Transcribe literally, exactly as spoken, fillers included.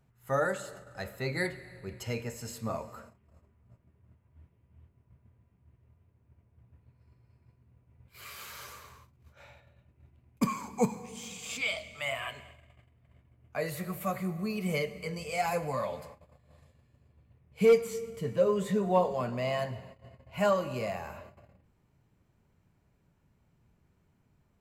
First, I figured we'd take us a smoke. Oh shit, man. I just took a fucking weed hit in the A I world. Hits to those who want one, man. Hell yeah.